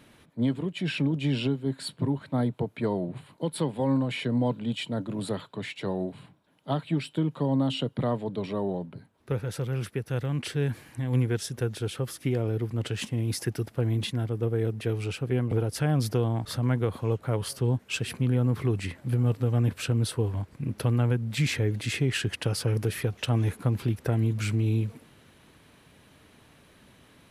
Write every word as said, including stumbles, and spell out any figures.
Nie wrócisz ludzi żywych z próchna i popiołów, o co wolno się modlić na gruzach kościołów. Ach, już tylko o nasze prawo do żałoby. Profesor Elżbieta Rączy, Uniwersytet Rzeszowski, ale równocześnie Instytut Pamięci Narodowej Oddział w Rzeszowie. Wracając do samego Holokaustu, sześć milionów ludzi wymordowanych przemysłowo. To nawet dzisiaj, w dzisiejszych czasach doświadczanych konfliktami brzmi